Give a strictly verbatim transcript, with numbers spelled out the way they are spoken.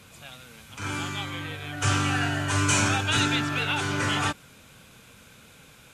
I'm not really there. I've only been split up.